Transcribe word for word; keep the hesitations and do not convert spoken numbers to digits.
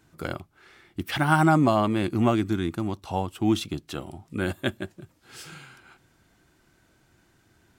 이 편안한 마음에 음악이 들으니까 뭐 더 좋으시겠죠. 네.